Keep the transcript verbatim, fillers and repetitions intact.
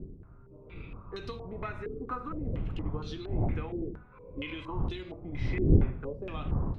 Eu tô me baseando por causa do livro, porque ele gosta de ler, então ele usou o termo clichê, então sei lá.